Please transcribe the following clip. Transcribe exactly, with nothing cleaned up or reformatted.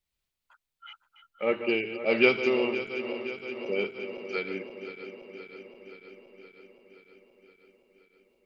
Ok, à bientôt. Ouais, salut.